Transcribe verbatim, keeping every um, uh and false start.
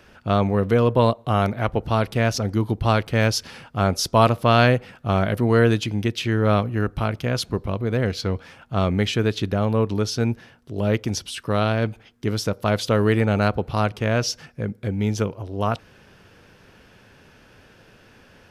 Um, we're available on Apple Podcasts, on Google Podcasts, on Spotify, uh, everywhere that you can get your uh, your podcasts. We're probably there. So uh, make sure that you download, listen, like, and subscribe. Give us that five-star rating on Apple Podcasts. It, it means a, a lot.